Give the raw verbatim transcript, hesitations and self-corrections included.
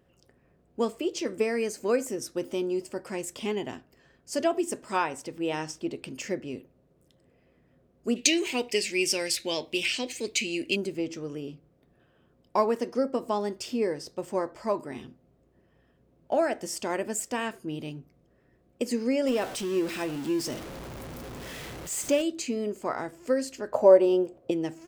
We'll feature various voices within Youth for Christ Canada, so don't be surprised if we ask you to contribute. We do hope this resource will be helpful to you individually, or with a group of volunteers before a program, or at the start of a staff meeting. It's really up to you how you use it. Stay tuned for our first recording in the